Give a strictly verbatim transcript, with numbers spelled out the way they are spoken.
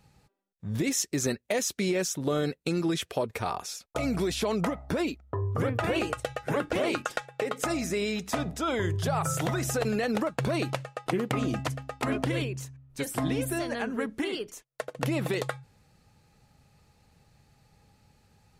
This is an S B S Learn English podcast. English on repeat. Repeat. Repeat. It's easy to do. Just listen and repeat. Repeat. Repeat. Just listen and repeat. Give it